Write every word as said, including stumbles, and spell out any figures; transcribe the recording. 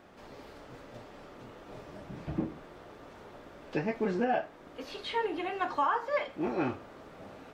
The heck was that? Is he trying to get in the closet? Uh-uh.